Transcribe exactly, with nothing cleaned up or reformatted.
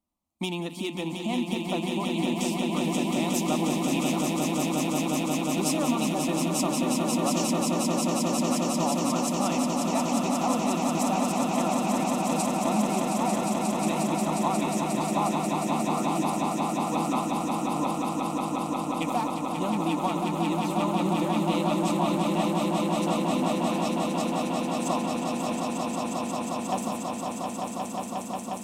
meaning that he had been handpicked by the Orthodox for his advanced level of training. The ceremony had been something last time. It actually elevated the status of Harold just one day prior, and it had become obvious that his father was not the world. In fact, young Lee Wan had been thrown in the very day of his father's death.